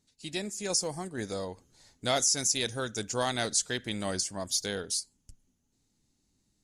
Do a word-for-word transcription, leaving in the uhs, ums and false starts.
He didn't feel so hungry, though, not since he had heard the drawn-out scraping noise from upstairs.